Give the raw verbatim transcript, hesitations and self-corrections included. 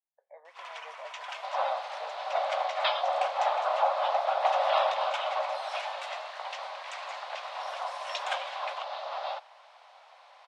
originated as an